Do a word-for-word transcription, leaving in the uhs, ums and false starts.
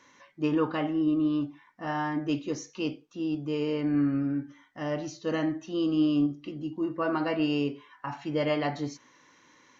dei localini, eh, dei chioschetti, dei mm, eh, ristorantini che- di cui poi magari affiderei la gestione.